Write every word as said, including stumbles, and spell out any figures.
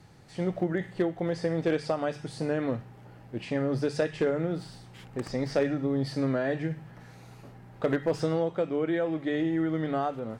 assistindo Kubrick que eu comecei a me interessar mais por cinema. Eu tinha meus dezessete anos, recém saído do ensino médio, acabei passando no locador e aluguei o Iluminado, né?